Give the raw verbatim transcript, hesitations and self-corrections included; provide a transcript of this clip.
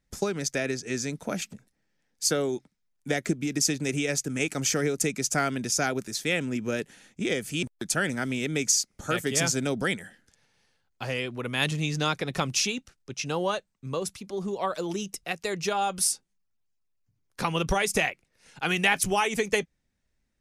employment status is in question. So that could be a decision that he has to make. I'm sure he'll take his time and decide with his family. But, yeah, if he's returning, I mean, it makes perfect yeah. sense, a no-brainer. I would imagine he's not going to come cheap. But you know what? Most people who are elite at their jobs come with a price tag. I mean, that's why you think they